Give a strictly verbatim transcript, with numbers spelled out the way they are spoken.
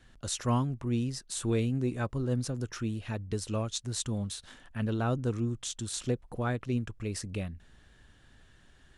A strong breeze swaying the upper limbs of the tree had dislodged the stones and allowed the roots to slip quietly into place again.